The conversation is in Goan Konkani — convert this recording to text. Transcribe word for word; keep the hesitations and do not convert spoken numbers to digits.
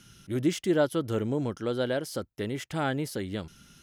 युधिष्टिराचो धर्म म्हटलो जाल्यार सत्यनिश्ठा आनी संयम.